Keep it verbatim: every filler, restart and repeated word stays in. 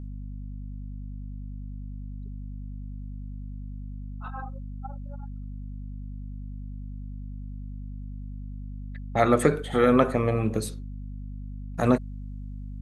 على فكرة أنا كمان بس. أنا